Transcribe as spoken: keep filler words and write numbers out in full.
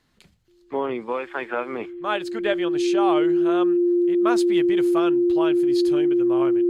Morning, boys. Thanks for having me. Mate, it's good to have you on the show. Um, it must be a bit of fun playing for this team at the moment.